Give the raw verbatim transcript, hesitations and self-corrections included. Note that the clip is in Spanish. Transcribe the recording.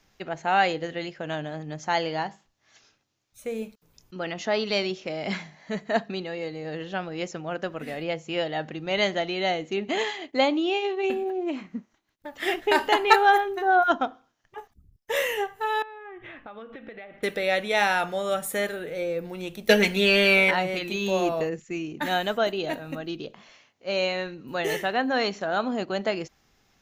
qué pasaba y el otro le dijo, no, no, no salgas. Sí. Bueno, yo ahí le dije a mi novio, le digo, yo ya me hubiese muerto porque habría sido la primera en salir a decir, ¡la nieve! ¡Está nevando! A vos te, pe- te pegaría a modo hacer eh, muñequitos de nieve, Angelito, tipo... sí. No, no podría, me moriría. Eh, bueno, sacando eso, hagamos de cuenta que